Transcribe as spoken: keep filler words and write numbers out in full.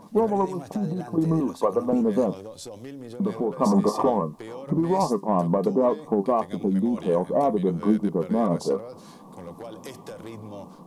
Romola was too deeply moved by the main event, before coming to Florence, to be wrought upon by the doubtful gossiping details added in Brigida's narrative.